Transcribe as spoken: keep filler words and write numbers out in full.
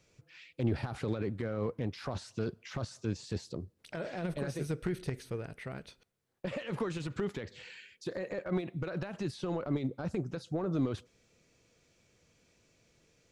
and you have to let it go and trust the trust the system. And, and of course, and think, there's a proof text for that, right? Of course, there's a proof text. So, I mean, but that did so much. I mean, I think that's one of the most